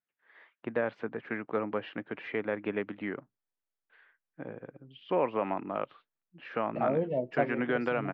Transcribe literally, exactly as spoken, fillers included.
Giderse de çocukların başına kötü şeyler gelebiliyor. Ee, zor zamanlar şu an Ya hani öyle tabii çocuğunu mesela gönderemez.